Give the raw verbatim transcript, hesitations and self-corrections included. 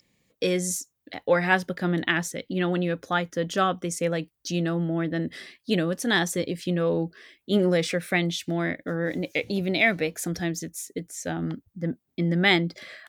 is or has become an asset. You know, when you apply to a job, they say like, do you know more than, you know, it's an asset if you know English or French more, or even Arabic. Sometimes it's it's um the in demand.